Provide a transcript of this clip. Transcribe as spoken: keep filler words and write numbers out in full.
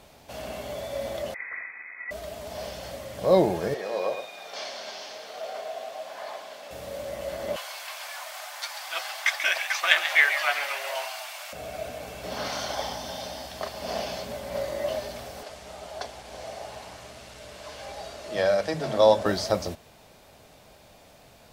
Oh, hey, hello. Nope. Climb fear, climbing the wall. Yeah, I think the developers had some